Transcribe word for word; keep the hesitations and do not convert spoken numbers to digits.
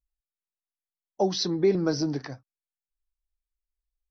Ew simbêl mezin dike.